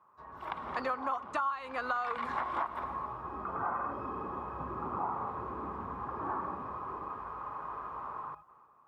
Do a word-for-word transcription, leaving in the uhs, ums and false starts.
And you're not dying alone.